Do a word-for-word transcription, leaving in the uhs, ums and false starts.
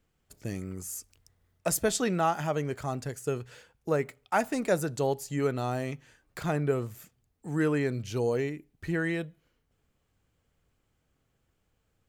things, especially not having the context of, like, I think as adults, you and I kind of really enjoy period